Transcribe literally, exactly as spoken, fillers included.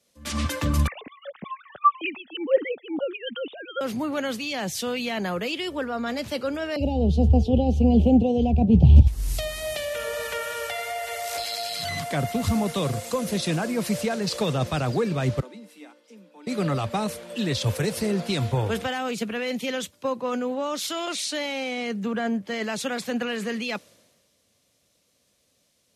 Muy buenos días, soy Ana Oreiro y Huelva amanece con nueve grados a estas horas en el centro de la capital. Cartuja Motor, concesionario oficial Skoda para Huelva y provincia en Polígono La Paz, les ofrece el tiempo. Pues para hoy se prevén cielos poco nubosos eh, durante las horas centrales del día.